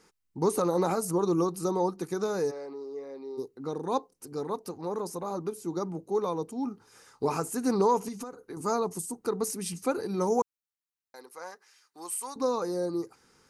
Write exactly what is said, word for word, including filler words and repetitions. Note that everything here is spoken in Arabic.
بص، انا انا حاسس برضو اللي هو زي ما قلت كده، يعني يعني جربت جربت مره صراحه البيبسي وجاب كولا على طول، وحسيت ان هو في فرق فعلا في السكر، بس مش الفرق اللي هو يعني فاهم. والصودا يعني